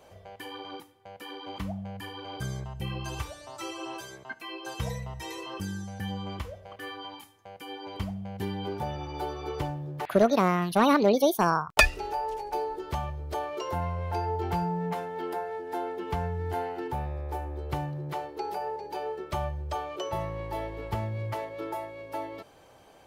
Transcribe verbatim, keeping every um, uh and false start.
구독이랑 좋아요 한번 눌리죠 있어.